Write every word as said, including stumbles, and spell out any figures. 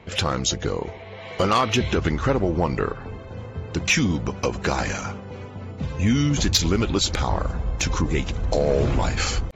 Times ago, an object of incredible wonder, the cube of Gaia, used its limitless power to create all life.